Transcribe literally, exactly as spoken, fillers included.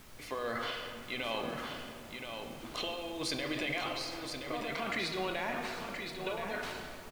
for, you know, you know, clothes and everything else. And everything. Other countries doing that. Countries doing no that.